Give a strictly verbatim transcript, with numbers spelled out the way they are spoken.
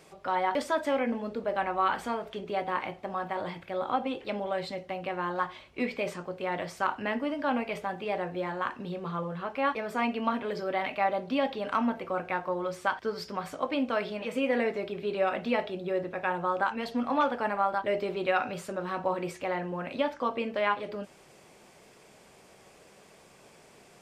Ja jos sä oot seurannut mun tubekanavaa, saatatkin tietää, että mä oon tällä hetkellä abi ja mulla olisi nytten keväällä yhteishakutiedossa. Mä en kuitenkaan oikeastaan tiedä vielä, mihin mä haluan hakea. Ja mä sainkin mahdollisuuden käydä Diakin ammattikorkeakoulussa tutustumassa opintoihin. Ja siitä löytyykin video Diakin YouTube-kanavalta. Myös mun omalta kanavalta löytyy video, missä mä vähän pohdiskelen mun jatko-opintoja ja tunt